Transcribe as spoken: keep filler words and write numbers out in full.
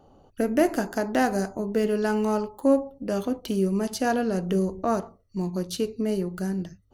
Rebecca Kadaga obedo lang'ol kop dok otiyo macalo lador ot moko cik me Uganda.